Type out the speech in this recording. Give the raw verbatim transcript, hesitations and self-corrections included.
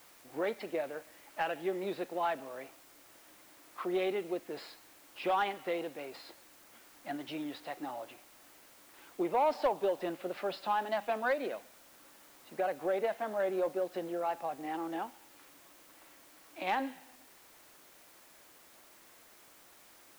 great together out of your music library, created with this giant database and the Genius technology. We've also built in, for the first time, an F M radio. So you've got a great F M radio built into your iPod Nano now. And